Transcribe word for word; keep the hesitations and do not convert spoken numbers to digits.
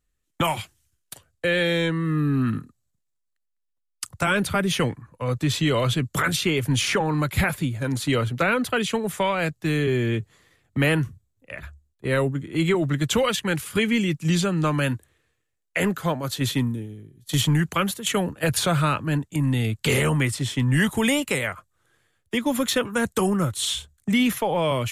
Nå, øhm, der er en tradition, og det siger også brandchefen Sean McCarthy, han siger også, der er en tradition for, at øh, man, ja, det er oblig- ikke obligatorisk, men frivilligt, ligesom når man ankommer til sin, øh, til sin nye brandstation, at så har man en øh, gave med til sine nye kollegaer. Det kunne for eksempel være donuts, lige for at